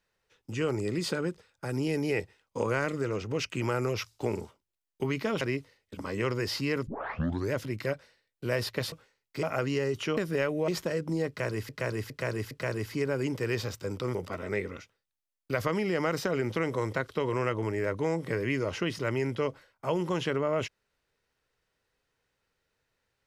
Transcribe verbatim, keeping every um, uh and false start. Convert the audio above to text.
John y Elizabeth Anie hogar de los bosquimanos Kung. Ubicados en el mayor desierto de África, la escasez que había hecho de agua esta etnia carece, carece, carece, careciera de interés hasta entonces para negros. La familia Marshall entró en contacto con una comunidad Kung que, debido a su aislamiento, aún conservaba su